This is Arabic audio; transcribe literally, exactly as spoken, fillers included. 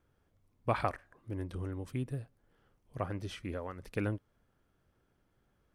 بحر من الدهون المفيدة وراح ندش فيها. وأنا تكلمت